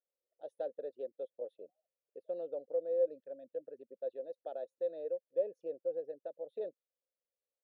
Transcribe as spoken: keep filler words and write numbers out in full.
hasta el trescientos por ciento. Esto nos da un promedio del incremento en precipitaciones para este enero del ciento sesenta por ciento.